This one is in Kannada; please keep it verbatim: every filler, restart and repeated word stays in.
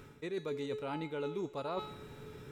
ಬೇರೆ ಬಗೆಯ ಪ್ರಾಣಿಗಳಲ್ಲೂ ಪರಾ